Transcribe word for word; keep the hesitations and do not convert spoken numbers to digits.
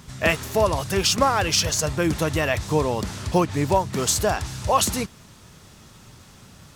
Egy falat, és már is eszedbe jut a gyerekkorod. Hogy mi van közte? Azt